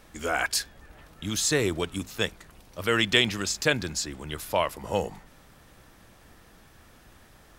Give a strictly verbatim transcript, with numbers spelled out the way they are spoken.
That. You say what you think. A very dangerous tendency when you're far from home.